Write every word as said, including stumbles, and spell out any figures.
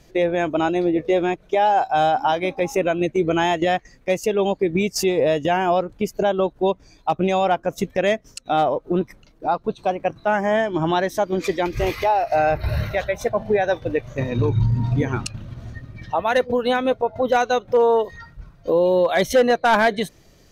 जुटे हुए हैं, बनाने में जुटे हुए हैं। क्या आगे कैसे रणनीति बनाया जाए, कैसे लोगों के बीच जाएं और किस तरह लोग को अपनी ओर आकर्षित करें। उन कुछ कार्यकर्ता हैं हमारे साथ, उनसे जानते हैं क्या आ, क्या कैसे पप्पू यादव को देखते हैं लोग यहाँ। हमारे पूर्णिया में पप्पू यादव तो ऐसे नेता है जिस